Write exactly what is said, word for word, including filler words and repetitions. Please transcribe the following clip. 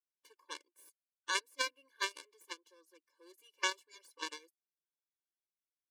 to Quince. I'm snagging high-end essentials like cozy cashmere sweaters